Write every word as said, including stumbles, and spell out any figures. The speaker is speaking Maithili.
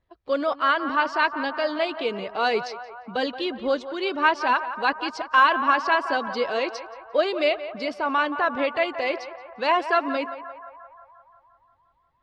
कोनो आन भाषाक नकल नहि केने अछि, बल्कि भोजपुरी भाषा वा किछु आर भाषा सब जे अछि ओहिमे जे समानता भेटैत अछि वएह सब मैथिली